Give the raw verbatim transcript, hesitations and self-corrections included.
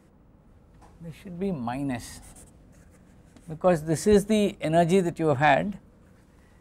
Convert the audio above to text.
This should be minus, because this is the energy that you have had,